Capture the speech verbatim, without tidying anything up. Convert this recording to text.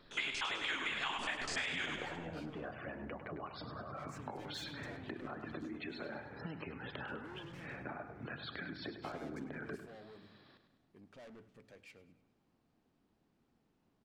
I am, dear friend, Doctor Watson. Of course. Delighted to meet you, sir. Thank you, Mister Holmes. Uh, let us go and sit by the window. That... in climate protection.